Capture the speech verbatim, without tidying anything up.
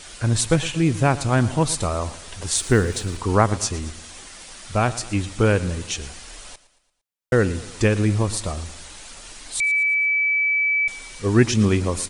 and especially that I am hostile to the spirit of gravity. That is bird nature. Verily deadly hostile. Originally hostile.